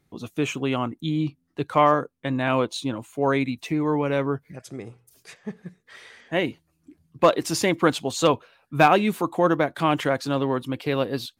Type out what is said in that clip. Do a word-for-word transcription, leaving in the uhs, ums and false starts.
was officially on E, the car, and now it's, you know, four eighty-two or whatever. That's me. Hey, but it's the same principle. So value for quarterback contracts, in other words, Michaela, is